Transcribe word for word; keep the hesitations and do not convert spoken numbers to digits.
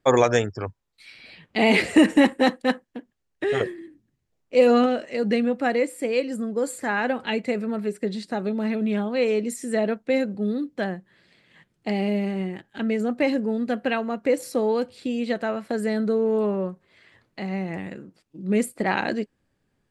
Ouro lá dentro. É, Ah, eu, eu dei meu parecer, eles não gostaram. Aí teve uma vez que a gente estava em uma reunião e eles fizeram a pergunta, é, a mesma pergunta para uma pessoa que já estava fazendo, é, mestrado